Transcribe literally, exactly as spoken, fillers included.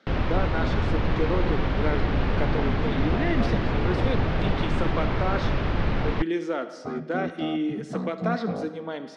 Да, наша все-таки родина, граждане, которыми мы являемся, происходит некий саботаж мобилизации, да, и саботажем занимаемся